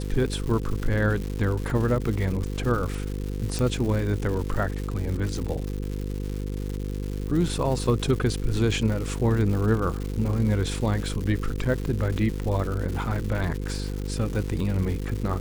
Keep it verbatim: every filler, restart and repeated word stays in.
pits were prepared, they were covered up again with turf, in such a way that they were practically invisible. Bruce also took his position at a ford in the river, knowing that his flanks would be protected by deep water and high banks, so that the enemy could not